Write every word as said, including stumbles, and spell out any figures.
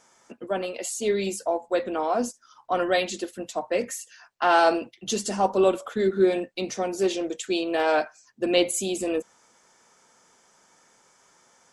running a series of webinars on a range of different topics, um, just to help a lot of crew who are in, in transition between uh, the mid-season and